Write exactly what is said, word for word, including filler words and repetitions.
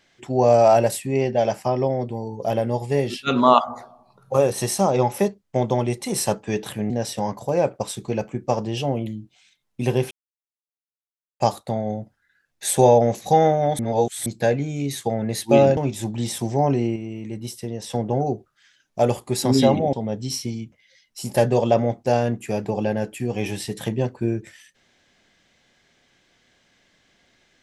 ou à, à la Suède, à la Finlande, ou à la Le Norvège. Danemark. Ouais, c'est ça. Et en fait, pendant l'été, ça peut être une nation incroyable parce que la plupart des gens, ils, ils réfléchissent partent en- soit en France, soit en Italie, soit en Espagne. Oui, Ils oublient souvent les, les destinations d'en haut. Alors que sincèrement, oui, on m'a dit si, si tu adores la montagne, tu adores la nature, et je sais très bien que